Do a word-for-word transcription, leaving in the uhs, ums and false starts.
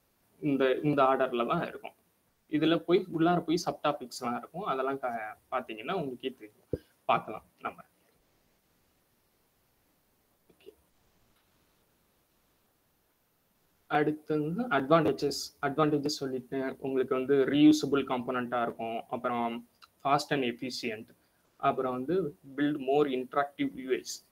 இந்த இந்த ஆர்டரில் தான் இருக்கும். இதில் போய் உள்ளார போய் சப் டாபிக்ஸ்லாம் இருக்கும், அதெல்லாம் பார்த்தீங்கன்னா உங்களுக்கே தெரியும், பார்க்கலாம் நம்ம. அடுத்து வந்து அட்வான்டேஜஸ் அட்வான்டேஜஸ் சொல்லிட்டு உங்களுக்கு வந்து ரீயூசபிள் காம்போனண்ட்டாக இருக்கும், அப்புறம் ஃபாஸ்ட் அண்ட் எஃபிஷியன்ட், அப்புறம் வந்து பில்ட் மோர் இன்ட்ராக்டிவ் யூஐஸ்.